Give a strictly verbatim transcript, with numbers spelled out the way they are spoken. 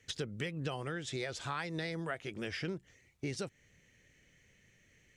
to big donors. He has high name recognition. He's a